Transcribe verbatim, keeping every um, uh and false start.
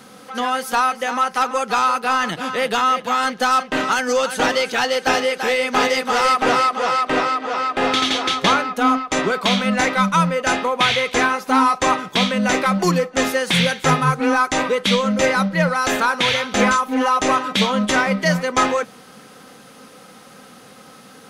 No stop, them a talk about gargan. They gone on top and roads radical, it and the cream and the crab. On top, we're coming like a army that nobody can stop. Coming like a bullet, misses straight from a Glock. The tune we a play rasta, know them can't flop. Don't try this, them a good.